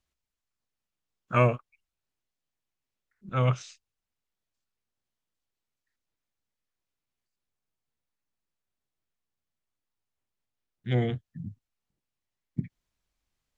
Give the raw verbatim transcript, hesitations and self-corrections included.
اه. اه. مم.